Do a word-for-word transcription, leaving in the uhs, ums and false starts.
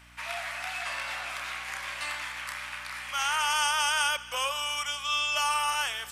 My boat of life